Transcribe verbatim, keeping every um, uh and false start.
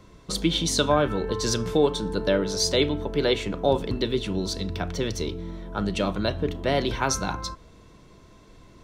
For species survival, it is important that there is a stable population of individuals in captivity, and the Javan leopard barely has that.